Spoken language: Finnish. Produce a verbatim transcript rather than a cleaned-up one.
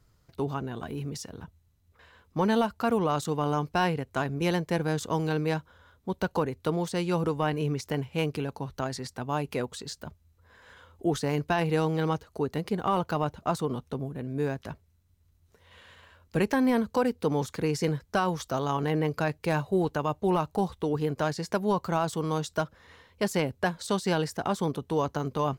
tuhannella ihmisellä. Monella kadulla asuvalla on päihde- tai mielenterveysongelmia, mutta kodittomuus ei johdu vain ihmisten henkilökohtaisista vaikeuksista. Usein päihdeongelmat kuitenkin alkavat asunnottomuuden myötä. Britannian kodittomuuskriisin taustalla on ennen kaikkea huutava pula kohtuuhintaisista vuokra-asunnoista ja se, että sosiaalista asuntotuotantoa